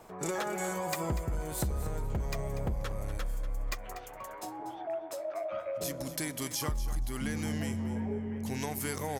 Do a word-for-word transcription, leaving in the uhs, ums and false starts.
L'allure vole cinq miles. Dix bouteilles de Jack, prix de l'ennemi, qu'on enverra en